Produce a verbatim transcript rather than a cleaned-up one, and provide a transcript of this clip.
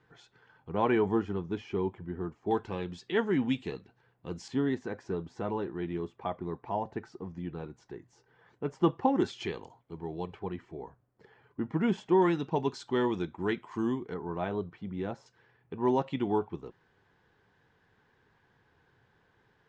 An audio version of this show can be heard four times every weekend on Sirius X M Satellite Radio's popular Politics of the United States. That's the POTUS channel, number one twenty-four. We produce Story in the Public Square with a great crew at Rhode Island P B S, and we're lucky to work with them.